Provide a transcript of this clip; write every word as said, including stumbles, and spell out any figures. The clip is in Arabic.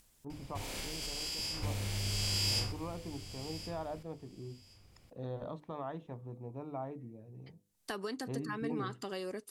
انت صح، انت تعملي كده طول الوقت. يعني طول الوقت مش تعملي كده على قد ما تبقي آه، اصلا عايشه في ان ده العادي يعني. طب وانت هي دي بتتعامل مع الدنيا. التغيرات